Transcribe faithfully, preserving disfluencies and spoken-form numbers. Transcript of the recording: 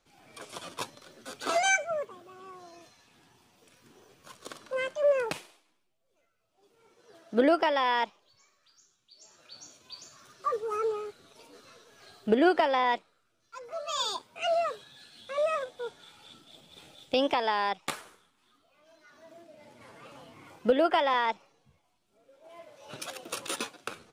Blue color. Blue color. Pink color. Blue color.